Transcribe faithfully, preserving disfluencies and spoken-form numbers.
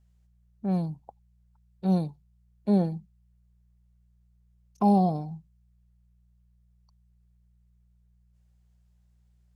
응, 응, 응, 어.